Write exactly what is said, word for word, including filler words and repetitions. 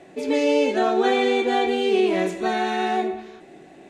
me the way that He has planned.